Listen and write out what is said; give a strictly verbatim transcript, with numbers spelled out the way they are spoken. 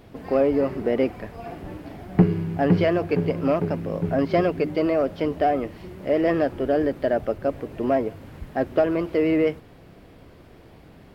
Cuello Bereca. Anciano que, te, Moca, po, anciano que tiene ochenta años. Él es natural de Tarapacá, Putumayo. Actualmente vive